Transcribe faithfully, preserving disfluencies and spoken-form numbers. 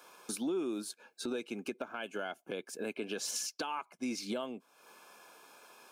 lose so they can get the high draft picks and they can just stock these young